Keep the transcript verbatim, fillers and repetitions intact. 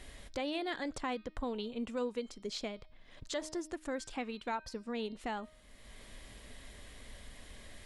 Diana untied the pony and drove into the shed, just as the first heavy drops of rain fell.